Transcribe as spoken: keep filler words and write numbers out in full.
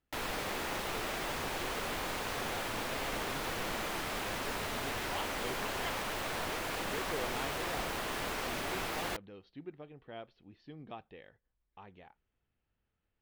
Of those stupid fucking preps, we soon got there. I got.